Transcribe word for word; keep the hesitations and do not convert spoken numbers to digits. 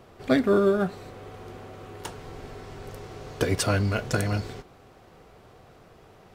Later. Daytime Matt Damon.